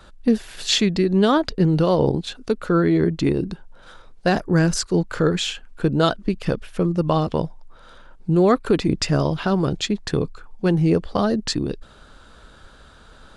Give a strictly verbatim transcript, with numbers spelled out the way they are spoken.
If she did not indulge, the courier did. That rascal Kirsch could not be kept from the bottle, nor could he tell how much he took when he applied to it.